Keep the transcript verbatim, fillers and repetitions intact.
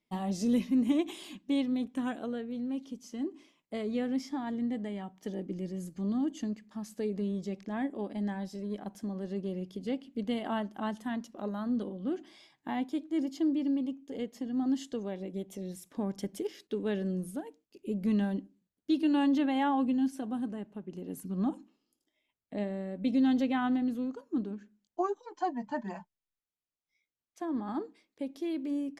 enerjilerini bir miktar alabilmek için e, yarış halinde de yaptırabiliriz bunu. Çünkü pastayı da yiyecekler, o enerjiyi atmaları gerekecek. Bir de alternatif alan da olur. Erkekler için bir minik e, tırmanış duvarı getiririz, portatif duvarınıza. E, gün ön, bir gün önce veya o günün sabahı da yapabiliriz bunu. E, bir gün önce gelmemiz uygun mudur? Uygun tabii tabii. Tamam. Peki bir